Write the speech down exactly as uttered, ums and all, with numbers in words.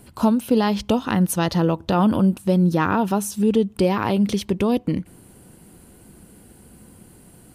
Kommt vielleicht doch ein zweiter Lockdown und wenn ja, was würde der eigentlich bedeuten?